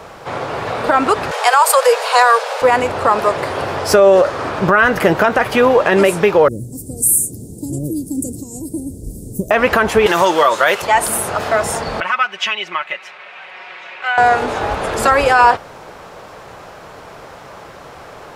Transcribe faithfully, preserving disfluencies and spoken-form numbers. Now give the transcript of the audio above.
Chromebook, and also the Hair branded Chromebook. So brand can contact you and make big orders. Of course. Contact me, contact Hair. Every country in the whole world, right? Yes, of course. But how about the Chinese market? Um, sorry, uh...